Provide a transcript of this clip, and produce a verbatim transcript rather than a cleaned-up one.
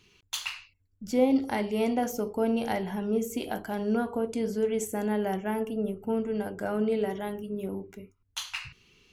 Jane alienda sokoni Alhamisi akanunua koti zuri sana la rangi nyekundu na gauni la rangi nyeupe.